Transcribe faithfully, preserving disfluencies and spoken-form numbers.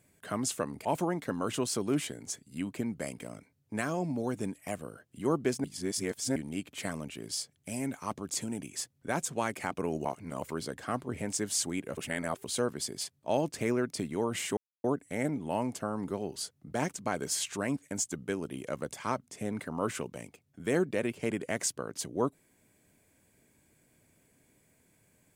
comes from offering commercial solutions you can bank on. Now more than ever, your business has unique challenges and opportunities. That's why Capital One offers a comprehensive suite of Alpha services, all tailored to your short and long-term goals. Backed by the strength and stability of a top ten commercial bank, their dedicated experts work